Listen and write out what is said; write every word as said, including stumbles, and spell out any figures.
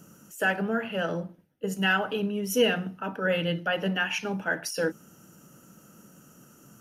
Sagamore Hill is now a museum operated by the National Park Service.